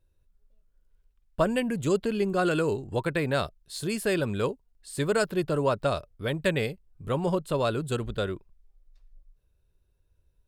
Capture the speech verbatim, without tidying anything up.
పన్నెండు జ్యోతిర్లింగాలలో ఒకటైన శ్రీశైలంలో శివరాత్రి తరువాత వెంటనే బ్రహ్మోత్సవాలు జరుపుతారు.